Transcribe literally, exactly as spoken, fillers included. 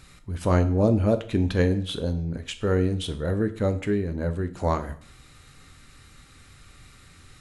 We find one hut contains an experience of every country and every clime.